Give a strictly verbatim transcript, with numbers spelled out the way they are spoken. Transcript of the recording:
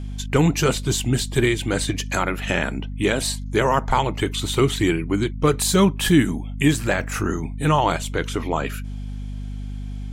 So don't just dismiss today's message out of hand. Yes, there are politics associated with it, but so too is that true in all aspects of life.